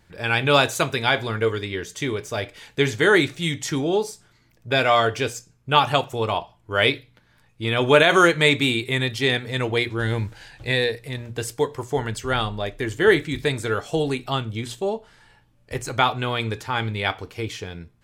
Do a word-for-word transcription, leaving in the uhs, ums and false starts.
And I know that's something I've learned over the years too. It's like there's very few tools that are just not helpful at all, right? You know, whatever it may be in a gym, in a weight room, in, in the sport performance realm, like there's very few things that are wholly unuseful. It's about knowing the time and the application